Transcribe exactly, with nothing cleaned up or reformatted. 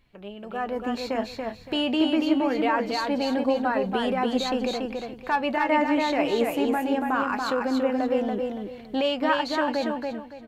Renuka Ratheesh, P D Bijimol, Rajashree Venugopal, B Rajasekharan, Kavitha Rajesh, A C Maniyamma, Ashokan വെള്ളവേൽ, Lekha Ashokan.